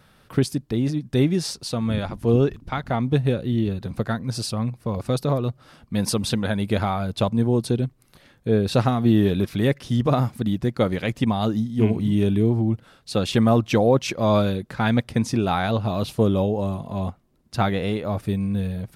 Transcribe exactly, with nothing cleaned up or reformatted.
Christy Davies, som øh, har fået et par kampe her i øh, den forgangne sæson for førsteholdet, men som simpelthen ikke har øh, topniveauet til det. Øh, så har vi lidt flere keepere, fordi det gør vi rigtig meget i jo, mm. i øh, Liverpool. Så Jamal George og øh, Kai Mackenzie Lyle har også fået lov at, at takke af og finde, øh,